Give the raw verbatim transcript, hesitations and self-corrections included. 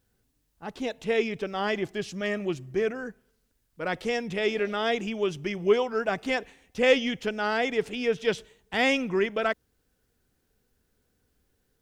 I can't tell you tonight if this man was bitter, but I can tell you tonight he was bewildered. I can't tell you tonight if he is just angry, but I